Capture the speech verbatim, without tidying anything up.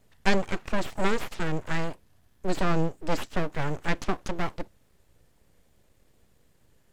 And of course, last time I was on this program, I talked about the